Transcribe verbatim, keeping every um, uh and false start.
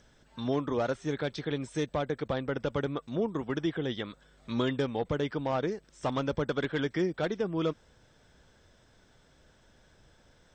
மூன்று அரசியல் கட்சிகளின் செயற்பாட்டுக்கு பயன்படுத்தப்படும் மூன்று விடுதிகளையும் மீண்டும் ஒப்படைக்குமாறு சம்பந்தப்பட்டவர்களுக்கு கடிதம் மூலம்